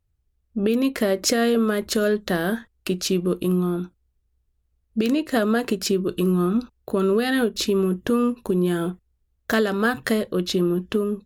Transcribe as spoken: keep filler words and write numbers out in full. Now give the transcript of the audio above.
Binika cai macol tar kicibo i ngom. Binika ma kicibo i ngom kun wene ocimo tung kunya ka lamake ocimo tung